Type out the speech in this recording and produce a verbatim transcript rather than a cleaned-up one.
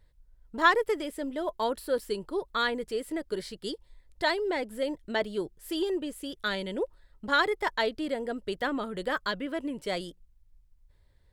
భారతదేశంలో ఔట్సోర్సింగ్కు ఆయన చేసిన కృషికి టైమ్ మ్యాగజైన్ మరియు సిఎన్బిసి ఆయనను భారత ఐటి రంగం పితామహుడుగా అభివర్ణించాయి.